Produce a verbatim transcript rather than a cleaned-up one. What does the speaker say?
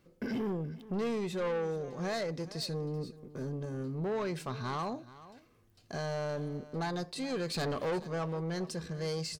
nu zo, hè, dit is een, een, een mooi verhaal. Um, maar natuurlijk zijn er ook wel momenten geweest